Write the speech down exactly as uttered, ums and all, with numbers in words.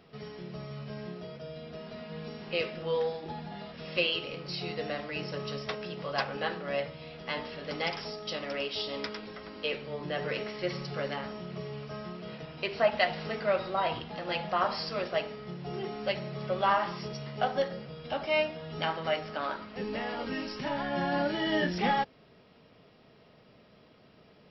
it will fade into the memories of just the people that remember it, and for the next generation, it will never exist for them. It's like that flicker of light, and like Bob's store is like, like the last of the, okay, now the light's gone. And now this time is